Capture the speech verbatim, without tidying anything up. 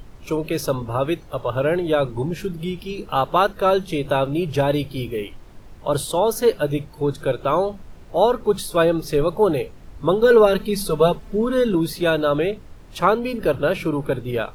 बच्चों के संभावित अपहरण या गुमशुदगी की आपातकाल चेतावनी जारी की गई और सौ से अधिक खोजकर्ताओं और कुछ स्वयंसेवकों ने मंगलवार की सुबह पूरे लुइसियाना में छानबीन करना शुरू कर दिया।